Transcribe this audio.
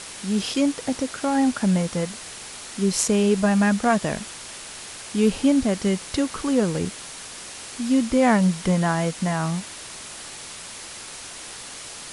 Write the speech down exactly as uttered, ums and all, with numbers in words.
You hint at a crime committed, you say, by my brother. You hint at it too clearly. You daren't deny it now.